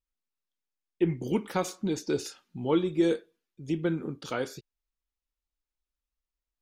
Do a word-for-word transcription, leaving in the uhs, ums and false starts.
Im Brutkasten ist es mollige siebenunddreißig